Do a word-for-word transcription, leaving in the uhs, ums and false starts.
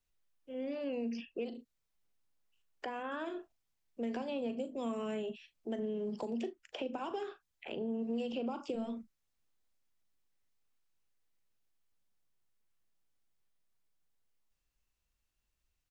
Ừ, vậy có, mình có nghe nhạc nước ngoài, mình cũng thích K-pop á. Bạn nghe K-pop chưa?